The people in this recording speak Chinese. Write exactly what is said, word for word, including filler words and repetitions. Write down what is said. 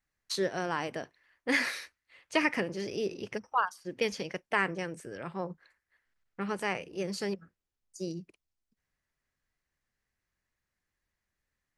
纸而来的。就它可能就是一一个化石变成一个蛋这样子，然后然后再延伸有机。